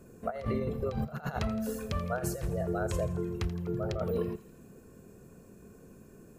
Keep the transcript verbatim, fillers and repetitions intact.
Banyak di YouTube. Masep ya, Masep Bang Roni.